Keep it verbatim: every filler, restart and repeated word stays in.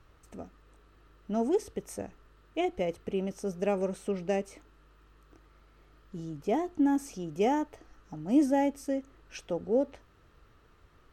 Но выспится и опять примется здраво рассуждать. Едят нас, едят, а мы, зайцы, что год